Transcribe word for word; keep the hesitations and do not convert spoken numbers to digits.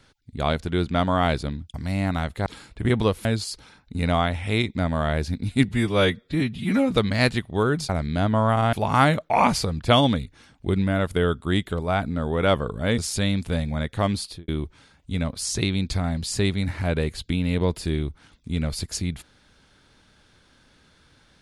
All you have to do is memorize them. Man, I've got to be able to, you know, I hate memorizing. You'd be like, dude, you know the magic words? How to memorize? Fly? Awesome. Tell me. Wouldn't matter if they were Greek or Latin or whatever, right? The same thing when it comes to, you know, saving time, saving headaches, being able to, you know, succeed.